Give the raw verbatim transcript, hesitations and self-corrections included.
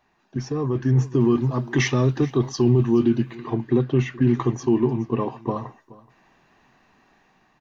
Die Serverdienste wurden abgeschaltet und somit wurde die komplette Spielkonsole unbrauchbar.